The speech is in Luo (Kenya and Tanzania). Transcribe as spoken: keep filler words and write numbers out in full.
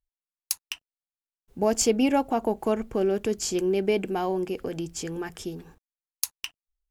Boche biro kwako kor polo to chieng' ne bed maonge odiechieng' makiny.